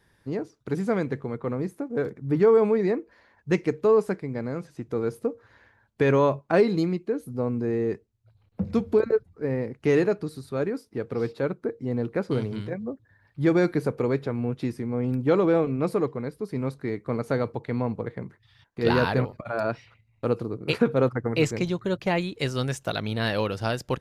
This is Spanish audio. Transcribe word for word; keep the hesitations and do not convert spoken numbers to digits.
Mías, precisamente como economista, eh, yo veo muy bien de que todos saquen ganancias y todo esto, pero hay límites donde tú puedes eh, querer a tus usuarios y aprovecharte, y en el caso de Ujú. Nintendo, yo veo que se aprovecha muchísimo, y yo lo veo no solo con esto, sino es que con la saga Pokémon, por ejemplo, que ya tema Claro. para, para otro, E- para otra Es que conversación. yo creo que ahí es donde está la mina de oro, ¿sabes?